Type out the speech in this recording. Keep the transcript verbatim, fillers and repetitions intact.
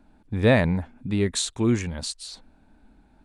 Then the exclusionists.